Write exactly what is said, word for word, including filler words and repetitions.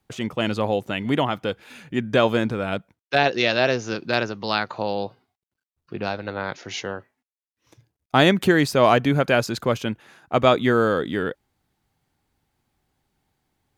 clan is a whole thing. We don't have to delve into that. That yeah, that is a that is a black hole. We dive into that for sure. I am curious though. I do have to ask this question about your your